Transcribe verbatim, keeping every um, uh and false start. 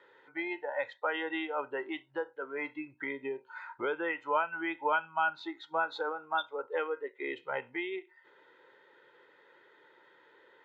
be the expiry of the iddat, the waiting period, whether it's one week, one month, six months, seven months, whatever the case might be.